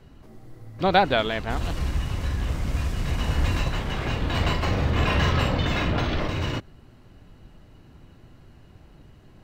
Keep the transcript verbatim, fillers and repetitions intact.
Not that deadly, apparently.